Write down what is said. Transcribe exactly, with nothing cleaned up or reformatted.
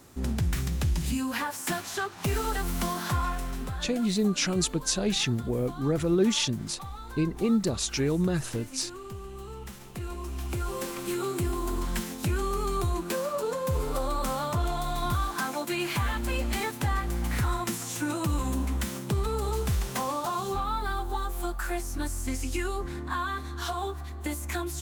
You have such a beautiful heart. Changes in transportation work revolutions in industrial methods. Christmas is you. I hope this comes